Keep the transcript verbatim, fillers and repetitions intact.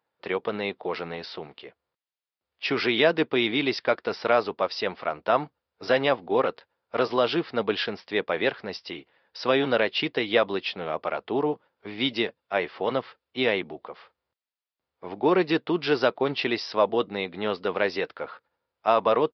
трепанные кожаные сумки. Чужеяды появились как-то сразу по всем фронтам, заняв город, разложив на большинстве поверхностей свою нарочито яблочную аппаратуру в виде айфонов и айбуков. В городе тут же закончились свободные гнезда в розетках, а оборот